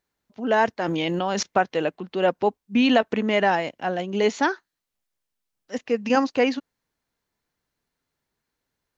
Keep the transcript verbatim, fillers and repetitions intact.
Popular también, ¿no? Es parte de la cultura pop. Vi la primera eh, a la inglesa. Es que digamos que ahí